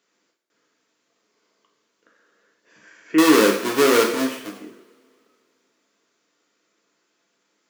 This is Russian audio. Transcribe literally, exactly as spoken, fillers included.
фея тяжелой атлетики.